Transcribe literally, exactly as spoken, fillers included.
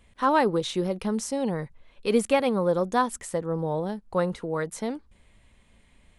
"How I wish you had come sooner. It is getting a little dusk," said Romola, going towards him.